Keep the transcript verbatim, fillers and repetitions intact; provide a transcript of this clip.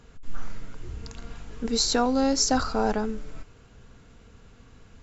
веселая сахара